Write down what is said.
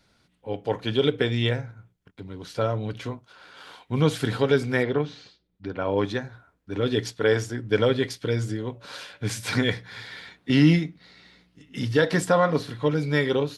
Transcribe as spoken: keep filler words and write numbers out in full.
o porque yo le pedía, porque me gustaba mucho, unos frijoles negros de la olla, de la olla express, de, de la olla express, digo, este, y, y ya que estaban los frijoles negros,